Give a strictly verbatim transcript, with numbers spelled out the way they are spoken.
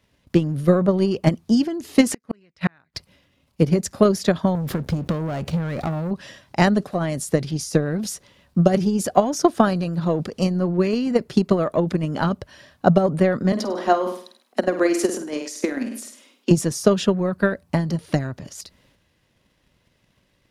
being verbally and even physically attacked. It hits close to home for people like Harry O and the clients that he serves, but he's also finding hope in the way that people are opening up about their mental health and the racism they experience. He's a social worker and a therapist.